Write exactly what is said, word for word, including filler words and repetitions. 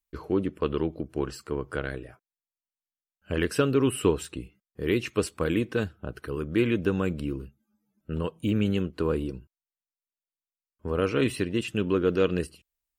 приходе под руку польского короля. Александр Усовский. Речь Посполита от колыбели до могилы, но именем твоим. Выражаю сердечную благодарность